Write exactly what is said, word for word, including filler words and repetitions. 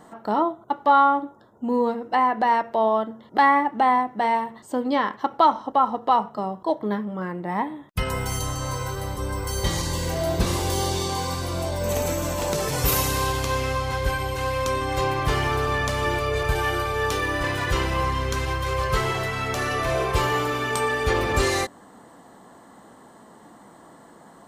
có apong mùa ba ba pon ba ba ba sông nhà hấp bò hấp bò hấp bò có cục nàng màn ra